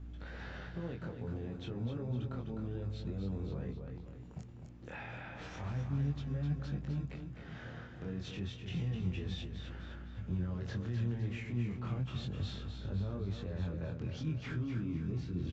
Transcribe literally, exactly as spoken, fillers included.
only a couple of minutes, or one of them was a couple of minutes, the other one was like five minutes max, I think. But it's just Jim, just, you know, it's a visionary stream of consciousness. As I always say, I have that, but he truly, this is